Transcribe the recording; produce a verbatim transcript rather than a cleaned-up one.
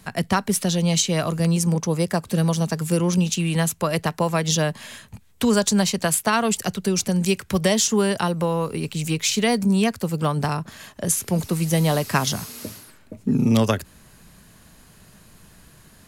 etapy starzenia się organizmu człowieka, które można tak wyróżnić i nas poetapować, że tu zaczyna się ta starość, a tutaj już ten wiek podeszły albo jakiś wiek średni. Jak to wygląda z punktu widzenia lekarza? No tak.